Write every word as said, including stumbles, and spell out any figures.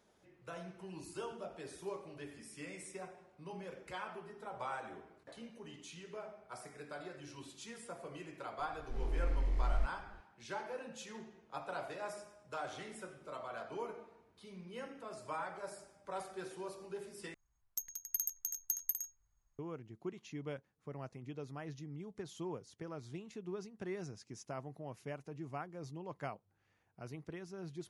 da inclusão da pessoa com deficiência no mercado de trabalho. Aqui em Curitiba, a Secretaria de Justiça, Família e Trabalho do Governo do Paraná já garantiu, através da Agência do Trabalhador, quinhentas vagas para as pessoas com deficiência. De Curitiba, foram atendidas mais de mil pessoas pelas vinte e duas empresas que estavam com oferta de vagas no local. As empresas disponibilizaram